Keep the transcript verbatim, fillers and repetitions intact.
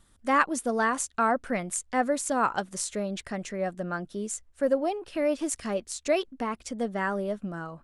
That was the last our prince ever saw of the strange country of the monkeys, for the wind carried his kite straight back to the Valley of Mo.